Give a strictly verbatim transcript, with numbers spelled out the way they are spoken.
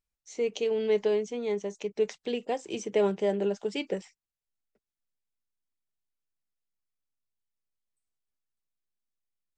Sé que un método de enseñanza es que tú explicas y se te van quedando las cositas.